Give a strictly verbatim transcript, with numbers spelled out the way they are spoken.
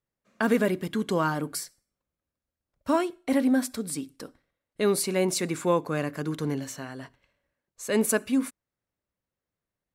aveva ripetuto Arux. Poi era rimasto zitto e un silenzio di fuoco era caduto nella sala, senza più